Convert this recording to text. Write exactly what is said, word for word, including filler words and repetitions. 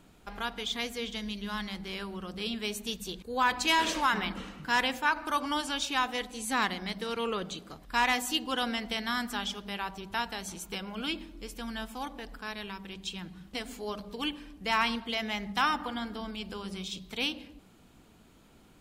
Aproape șaizeci de milioane de euro de investiții cu aceiași oameni care fac prognoză și avertizare meteorologică, care asigură mentenanța și operativitatea sistemului, este un efort pe care îl apreciem. Efortul de a implementa până în două mii douăzeci și trei